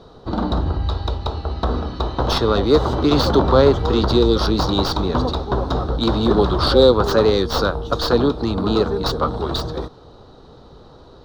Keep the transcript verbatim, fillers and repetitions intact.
Человек переступает пределы жизни и смерти, и в его душе воцаряются абсолютный мир и спокойствие.